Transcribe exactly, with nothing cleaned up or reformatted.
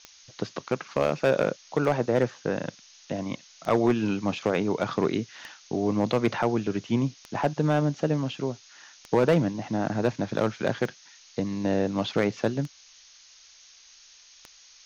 تستقر. ف- فكل واحد عرف آه، يعني اول مشروع ايه واخره ايه، والموضوع بيتحول لروتيني لحد ما ما نسلم المشروع. هو دايما احنا هدفنا في الاول في الاخر ان المشروع يتسلم